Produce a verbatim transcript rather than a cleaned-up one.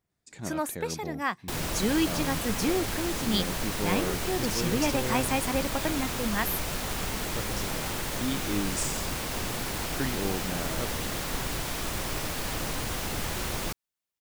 そのスペシャルがじゅういちがつじゅうくにちにライムキューブ渋谷で開催されることになっています。